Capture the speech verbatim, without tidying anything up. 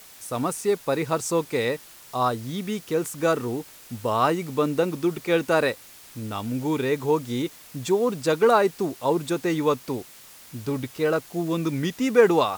ಸಮಸ್ಯೆ ಪರಿಹರ್ಸೋಕೆ ಆ ಇ.ಬಿ. ಕೆಲ್ಸ್ಗಾರ್ರು ಬಾಯಿಗ್ ಬಂದಂಗ್ ದುಡ್ಡ್ ಕೇಳ್ತಾರೆ. ನಮ್ಗೂ ರೇಗ್ಹೋಗಿ ಜೋರ್ ಜಗ್ಳ ಆಯ್ತು ಅವ್ರ್ ಜೊತೆ ಇವತ್ತು. ದುಡ್ಡ್ ಕೇಳಕ್ಕೂ ಒಂದ್ ಮಿತಿ ಬೇಡ್ವಾ!